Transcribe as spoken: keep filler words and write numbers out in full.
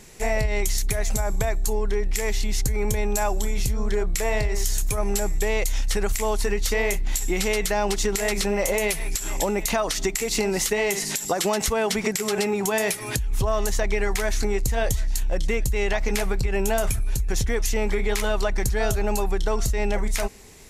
X, scratch my back, pull the dress, she screaming out, wish you the best. From the bed to the floor to the chair, your head down with your legs in the air. On the couch, the kitchen, the stairs, like one twelve, we could do it anywhere. Flawless, I get a rush from your touch. Addicted, I can never get enough. Prescription, girl, your love like a drug, and I'm overdosing every time.